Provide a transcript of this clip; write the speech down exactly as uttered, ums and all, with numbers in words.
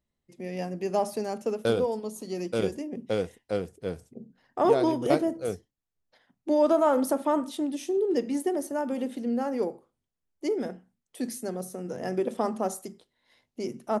etmiyor. Yani bir rasyonel tarafı da Evet. olması gerekiyor Evet. değil mi? Evet. Evet. Evet. Ama Yani bu ben evet. evet bu odalar mesela fan, şimdi düşündüm de bizde mesela böyle filmler yok. Değil mi? Türk sinemasında yani böyle fantastik değil.